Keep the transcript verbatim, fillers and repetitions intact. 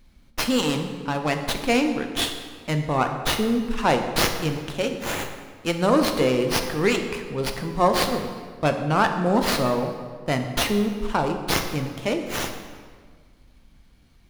teen, I went to Cambridge and bought two pipes in case. In those days, Greek was compulsory, but not more so than two pipes in case.